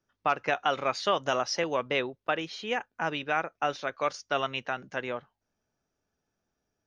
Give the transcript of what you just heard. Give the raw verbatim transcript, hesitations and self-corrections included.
perquè el ressò de la seua veu pareixia avivar els records de la nit anterior.